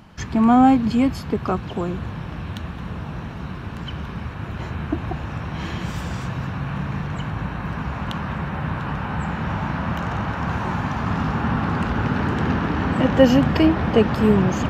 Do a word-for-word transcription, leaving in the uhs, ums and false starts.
Молодец ты какой. Это же ты такие ушки.